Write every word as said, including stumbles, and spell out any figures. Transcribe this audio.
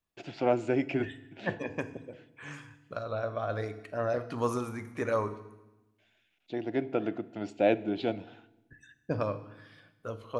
بسرعة إزاي كده؟ لا لا عيب عليك، انا لعبت بازلز دي كتير قوي. شكلك أنت اللي كنت مستعد مش أنا. اه. طب